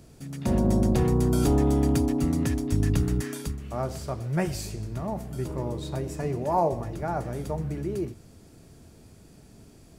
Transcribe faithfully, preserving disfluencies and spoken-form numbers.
That's amazing, no? Because I say, wow, my God, I don't believe.